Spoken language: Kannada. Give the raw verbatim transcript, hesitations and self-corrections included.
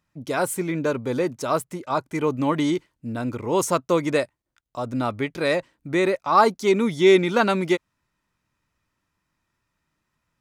ಗ್ಯಾಸ್ ಸಿಲಿಂಡರ್ ಬೆಲೆ ಜಾಸ್ತಿ ಆಗ್ತಿರೋದ್ ನೋಡಿ ನಂಗ್ ರೋಸ್ ಹತ್ತೋಗಿದೆ. ಅದ್ನ ಬಿಟ್ರೆ ಬೇರೆ ಆಯ್ಕೆನೂ ಏನಿಲ್ಲ ನಮ್ಗೆ.